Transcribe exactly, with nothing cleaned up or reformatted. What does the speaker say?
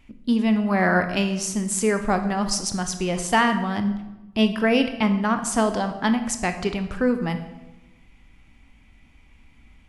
Even where a sincere prognosis must be a sad one, a great and not seldom unexpected improvement